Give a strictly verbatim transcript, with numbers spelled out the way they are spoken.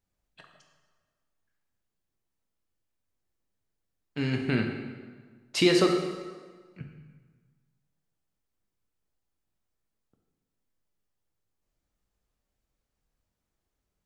Ujú. Sí, eso.